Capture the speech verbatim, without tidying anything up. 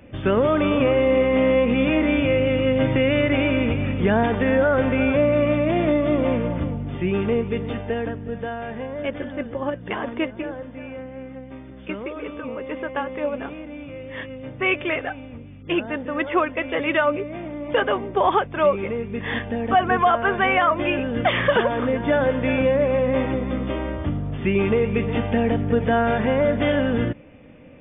सोनिए हीरिए तेरी याद आंदी है सीने बिच तड़पदा है। मैं तुमसे बहुत प्यार करती हूँ, इसीलिए तुम मुझे सताते हो ना। देख लेना, एक दिन तुम्हें छोड़कर चली जाऊंगी तो तुम बहुत रोगे, पर मैं वापस नहीं आऊंगी। सीने बिच तड़पदा है दिल।